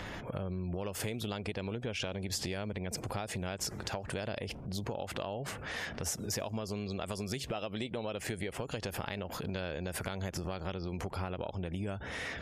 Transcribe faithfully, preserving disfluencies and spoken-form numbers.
ähm, Wall of Fame, so lange geht am Olympiastadion, gibst du ja mit den ganzen Pokalfinals, taucht Werder echt super oft auf. Das ist ja auch mal so ein, so ein einfach so ein sichtbarer Beleg nochmal dafür, wie erfolgreich der Verein auch in der in der Vergangenheit so war, gerade so im Pokal, aber auch in der Liga.